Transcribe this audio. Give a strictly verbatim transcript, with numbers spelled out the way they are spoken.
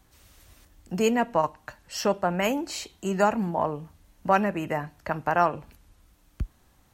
Dina poc, sopa menys i dorm molt. Bona vida, camperol.